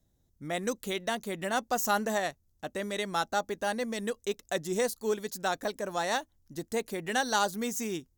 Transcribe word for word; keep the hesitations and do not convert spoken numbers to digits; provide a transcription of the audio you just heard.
ਮੈਨੂੰ ਖੇਡਾਂ ਖੇਡਣਾ ਪਸੰਦ ਹੈ ਅਤੇ ਮੇਰੇ ਮਾਤਾ ਪਿਤਾ ਨੇ ਮੈਨੂੰ ਇੱਕ ਅਜਿਹੇ ਸਕੂਲ ਵਿੱਚ ਦਾਖਲ ਕਰਵਾਇਆ ਜਿੱਥੇ ਖੇਡਣਾ ਲਾਜ਼ਮੀ ਸੀ